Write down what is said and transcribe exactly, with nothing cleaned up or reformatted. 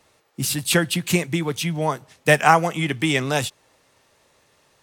He said, church, you can't be what you want, that I want you to be unless